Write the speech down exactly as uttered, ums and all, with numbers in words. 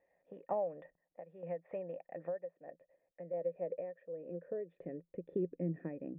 He owned that he had seen the advertisement and that it had actually encouraged him to keep in hiding.